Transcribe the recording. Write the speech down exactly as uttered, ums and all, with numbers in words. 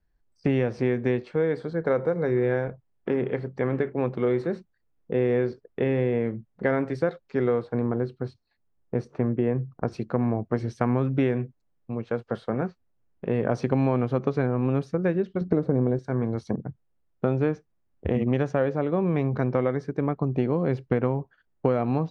Sí, así es. De hecho, de eso se trata. La idea, eh, efectivamente, como tú lo dices, es eh, garantizar que los animales pues estén bien, así como pues estamos bien muchas personas, eh, así como nosotros tenemos nuestras leyes, pues que los animales también los tengan. Entonces, eh, mira, ¿sabes algo? Me encantó hablar de este tema contigo. Espero podamos